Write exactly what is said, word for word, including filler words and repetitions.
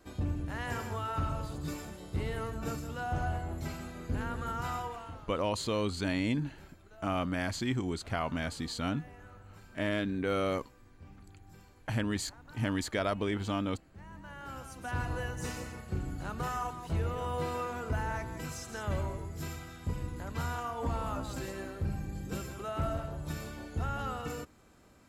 But also Zane uh, Massey, who was Cal Massey's son, and uh, Henry Henry Scott, I believe, is on those. I'm all pure like the snow. I'm all washed in the blood. Oh.